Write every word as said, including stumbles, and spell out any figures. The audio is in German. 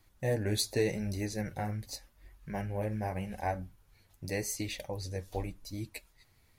Er löste in diesem Amt Manuel Marin ab, der sich aus der Politik